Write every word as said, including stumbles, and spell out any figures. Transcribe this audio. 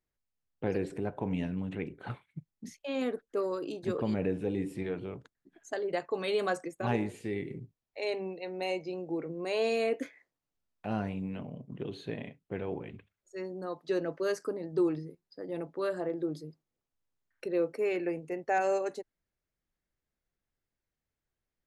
pero es que la comida es muy rica. Cierto, y Y yo y comer es delicioso. salir a comer y además que estamos Ay, sí. en, en Medellín Gourmet. Ay, no, yo sé, pero bueno. Entonces, no, yo no puedo es con el dulce, o sea, yo no puedo dejar el dulce. Creo que lo he intentado